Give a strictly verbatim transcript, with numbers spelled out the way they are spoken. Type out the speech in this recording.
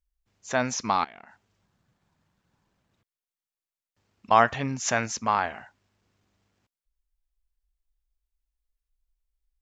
Sensmeyer. Martin Sensmeyer.